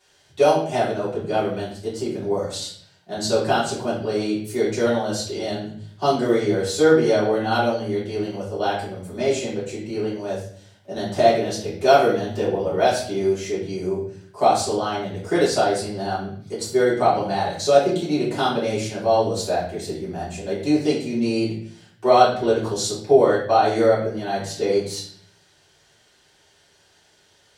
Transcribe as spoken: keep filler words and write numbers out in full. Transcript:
don't have an open government, it's even worse. And so consequently, if you're a journalist in Hungary or Serbia, where not only you're dealing with a lack of information, but you're dealing with an antagonistic government that will arrest you should you cross the line into criticizing them, it's very problematic. So I think you need a combination of all those factors that you mentioned. I do think you need broad political support by Europe and the United States